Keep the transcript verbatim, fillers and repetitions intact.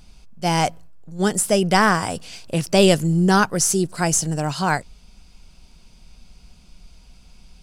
that once they die, if they have not received Christ into their heart,